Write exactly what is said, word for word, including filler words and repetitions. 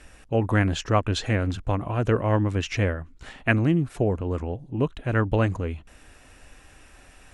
Old Grannis dropped his hands upon either arm of his chair, and leaning forward a little, looked at her blankly.